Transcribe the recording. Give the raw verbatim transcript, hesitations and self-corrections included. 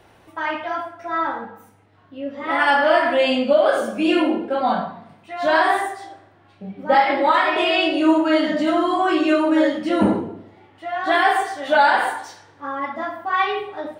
In spite of clouds, you have, have a rainbow's view. Come on. Trust, Trust that one day you will do, you will do. Trust, trust, trust are the five